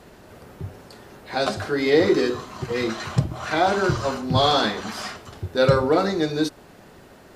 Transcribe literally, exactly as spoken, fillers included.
has created a pattern of lines that are running in this